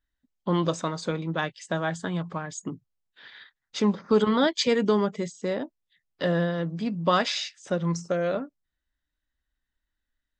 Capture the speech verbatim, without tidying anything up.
Onu da sana söyleyeyim, belki seversen yaparsın. Şimdi fırına çeri domatesi, e, bir baş sarımsağı,